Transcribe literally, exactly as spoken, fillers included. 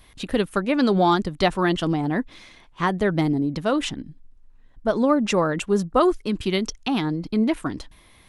She could have forgiven the want of deferential manner, had there been any devotion. But Lord George was both impudent and indifferent.